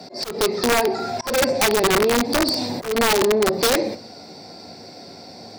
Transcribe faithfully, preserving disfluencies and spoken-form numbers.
Se efectúan tres allanamientos, uno en un hotel,